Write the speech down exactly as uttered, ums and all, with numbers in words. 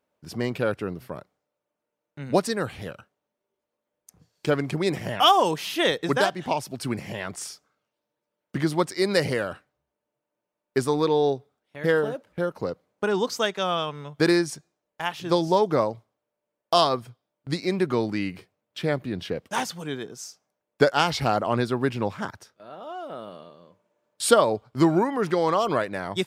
this main character in the front. Mm-hmm. What's in her hair? Kevin, can we enhance? Oh, shit. Is Would that... that be possible to enhance? Because what's in the hair is a little hair, hair clip? Hair clip. But it looks like... um. That is Ash's... the logo of the Indigo League Championship. That's what it is. That Ash had on his original hat. Oh. So, the rumors going on right now... You